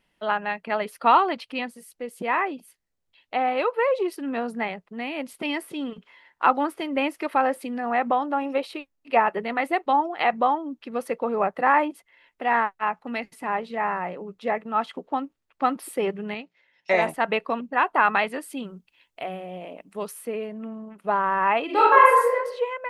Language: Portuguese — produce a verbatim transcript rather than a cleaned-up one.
lá naquela escola de crianças especiais, é, eu vejo isso nos meus netos, né? Eles têm, assim, algumas tendências que eu falo assim, não é bom dar uma investigada, né? Mas é bom, é bom que você correu atrás para começar já o diagnóstico quanto, quanto cedo, né? Para É. saber como tratar. Mas, assim, é, você não vai tomar essas crianças de remédio,